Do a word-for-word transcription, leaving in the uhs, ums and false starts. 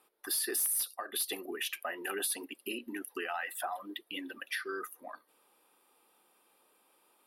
The cysts are distinguished by noticing the eight nuclei found in the mature form.